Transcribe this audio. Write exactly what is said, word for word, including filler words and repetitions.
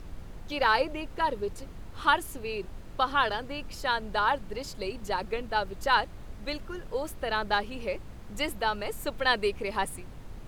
ਕਿਰਾਏ ਦੇ ਘਰ ਵਿੱਚ ਹਰ ਸਵੇਰ ਪਹਾੜਾਂ ਦੇ ਇੱਕ ਸ਼ਾਨਦਾਰ ਦ੍ਰਿਸ਼ ਲਈ ਜਾਗਣ ਦਾ ਵਿਚਾਰ ਬਿਲਕੁਲ ਉਸ ਤਰ੍ਹਾਂ ਦਾ ਹੀ ਹੈ ਜਿਸ ਦਾ ਮੈਂ ਸੁਪਨਾ ਦੇਖ ਰਿਹਾ ਸੀ।